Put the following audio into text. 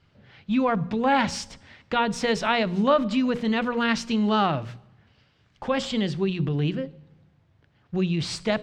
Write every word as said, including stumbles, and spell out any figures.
You are blessed. God says, I have loved you with an everlasting love. Question is, will you believe it? Will you step